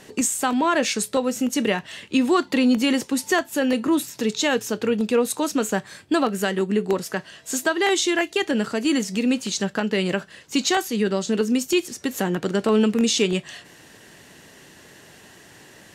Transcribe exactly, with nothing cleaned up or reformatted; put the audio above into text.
из Самары шестого сентября. И вот три недели спустя ценный груз встречают сотрудники Роскосмоса на вокзале Углегорска. Составляющие ракеты находились в герметичных контейнерах. Сейчас ее должны разместить в специально подготовленном помещении.